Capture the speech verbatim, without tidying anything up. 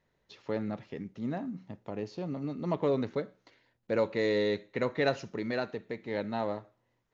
fue en Argentina, me parece, no, no, no me acuerdo dónde fue, pero que creo que era su primera A T P que ganaba.